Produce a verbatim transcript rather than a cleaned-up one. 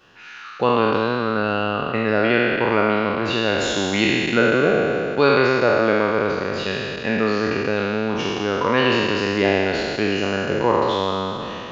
Cuando en el avión por la misma presión al subir la altura puede presentar problemas de respiración, entonces hay que tener mucho cuidado con ellos y pues el viaje no es precisamente corto, son